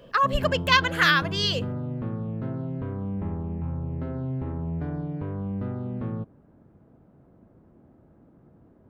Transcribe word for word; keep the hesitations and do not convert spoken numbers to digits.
เอ้าพี่ก็ไปแก้ปัญหามาดิ